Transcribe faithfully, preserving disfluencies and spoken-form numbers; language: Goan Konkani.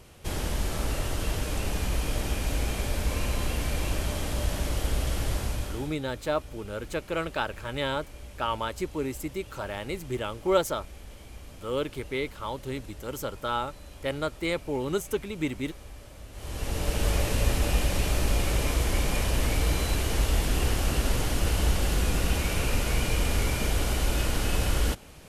लुमिनाच्या पुनर्चक्रण कारखान्यांत कामाची परिस्थिती खऱ्यांनीच भिरांकूळ आसा. दर खेपेक हांव थंय भितर सरतां तेन्ना तें पळोवनच तकली भिरभिर